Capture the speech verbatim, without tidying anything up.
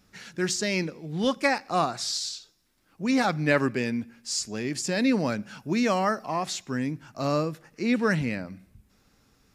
They're saying, look at us. We have never been slaves to anyone. We are offspring of Abraham.